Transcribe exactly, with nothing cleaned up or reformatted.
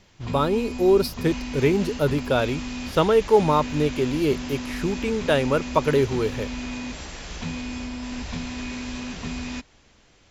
बाईं ओर स्थित रेंज अधिकारी समय को मापने के लिए एक शूटिंग टाइमर पकड़े हुए है।